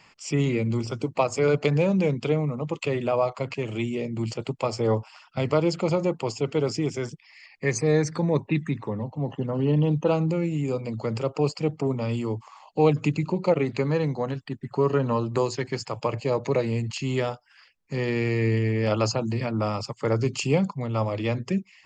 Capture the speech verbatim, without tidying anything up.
Sí, endulza tu paseo, depende de donde entre uno, ¿no? Porque hay la vaca que ríe, endulza tu paseo. Hay varias cosas de postre, pero sí, ese es, ese es como típico, ¿no? Como que uno viene entrando y donde encuentra postre, puna ahí. O, o el típico carrito de merengón, el típico Renault doce que está parqueado por ahí en Chía, eh, a las, alde- a las afueras de Chía, como en la variante.